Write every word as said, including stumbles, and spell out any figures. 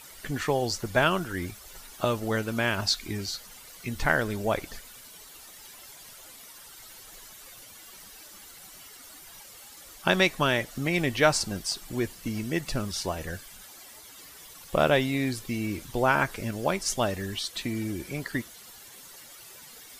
controls the boundary of where the mask is entirely white. I make my main adjustments with the midtone slider, but I use the black and white sliders to increase